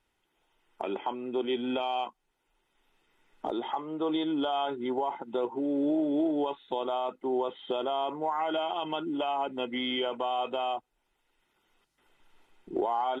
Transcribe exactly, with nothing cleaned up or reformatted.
Alhamdulillah, Alhamdulillahi wahdahu, wassalatu wassalamu ala man la nabiyya ba'da, wa